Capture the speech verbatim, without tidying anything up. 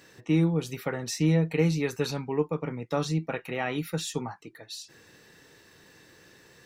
Es diferencia, creix i es desenvolupa per mitosi per crear hifes somàtiques.